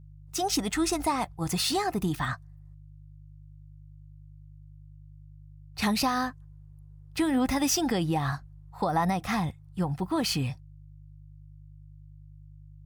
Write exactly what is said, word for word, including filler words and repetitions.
惊喜地出现在我最需要的地方。长沙，正如他的性格一样，火辣耐看，永不过时。